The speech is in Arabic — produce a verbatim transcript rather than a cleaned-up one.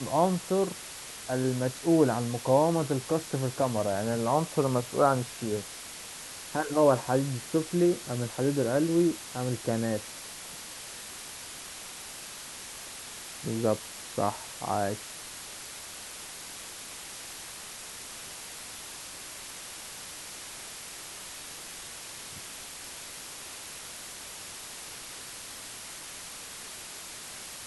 العنصر المسؤول عن مقاومة القص في الكاميرا، يعني العنصر المسؤول عن الشير، هل هو الحديد السفلي أم الحديد العلوي أم الكنات؟ بالظبط صح، عايش.